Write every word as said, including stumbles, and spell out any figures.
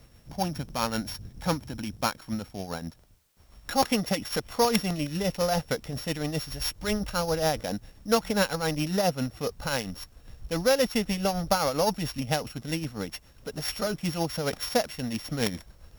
point of balance, comfortably back from the forend. Cocking takes surprisingly little effort considering this is a spring-powered airgun, knocking out around eleven foot-pounds. The relatively long barrel obviously helps with leverage, but the stroke is also exceptionally smooth.